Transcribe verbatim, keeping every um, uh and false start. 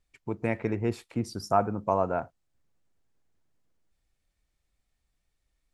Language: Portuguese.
Tipo, tem aquele resquício, sabe, no paladar.